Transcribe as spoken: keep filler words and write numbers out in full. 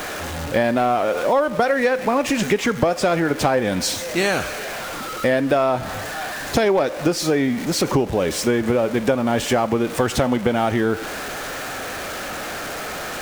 And uh, or better yet, why don't you just get your butts out here to tight ends? Yeah. And uh, tell you what, this is a this is a cool place. They've uh, they've done a nice job with it. First time we've been out here.